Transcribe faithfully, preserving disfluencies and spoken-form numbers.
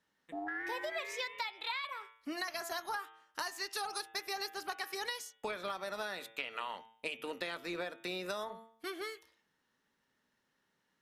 ¡Qué diversión tan rara! Nagasawa, ¿has hecho algo especial estas vacaciones? Pues la verdad es que no. ¿Y tú te has divertido? Uh-huh.